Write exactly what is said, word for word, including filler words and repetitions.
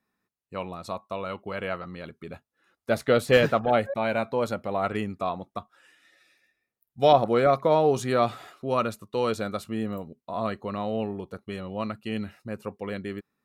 jollain saattaa olla joku eriävä mielipide. Pitäisikö se, että vaihtaa erään toisen pelaajan rintaa, mutta vahvoja kausia vuodesta toiseen tässä viime aikoina ollut, että viime vuonnakin Metropolien divi